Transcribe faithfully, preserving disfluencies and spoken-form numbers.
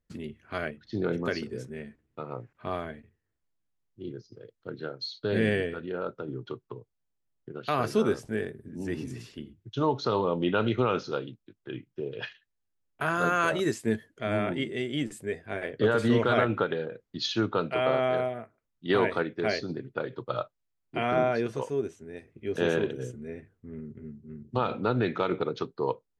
に、はい。口にありぴったりですますよね。ね。あはい。いいですね。じゃあ、スペイン、イタええ。リアあたりをちょっと目指しああ、そうでたいな。すね。ぜひぜうん。ひ。うちの奥さんは南フランスがいいって言っていて、なんああ、いいか、ですね。ああ、いい、うん、いいですね。はい。エアビーかな私も、はい。んかで一週間とかでああ、はい、家を借りてはい。住んでみたいとか言ってるんでああ、すけど、良さそうですね。良さそうですええね。うん、うん、うん、うまあん。何年かあるからちょっと